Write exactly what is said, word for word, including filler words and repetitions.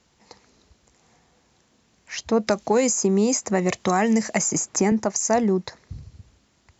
что такое семейство виртуальных ассистентов салют